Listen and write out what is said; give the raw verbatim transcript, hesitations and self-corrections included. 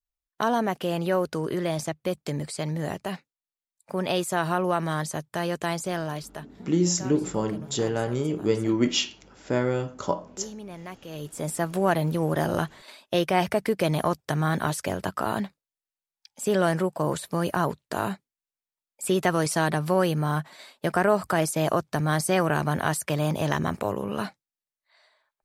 Alamäkeen joutuu yleensä pettymyksen myötä, kun ei saa haluamaansa tai jotain sellaista. Please look for Jelani when you reach Farrer Court. Ihminen näkee itsensä vuoren juurella, eikä ehkä kykene ottamaan askeltakaan. Silloin rukous voi auttaa. Siitä voi saada voimaa, joka rohkaisee ottamaan seuraavan askeleen elämänpolulla.